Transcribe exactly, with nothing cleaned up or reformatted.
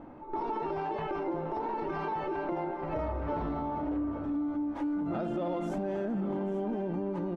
از آسمون